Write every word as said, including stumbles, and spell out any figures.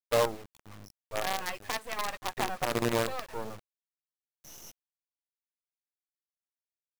Ah, e fazer a hora com a cara da professora?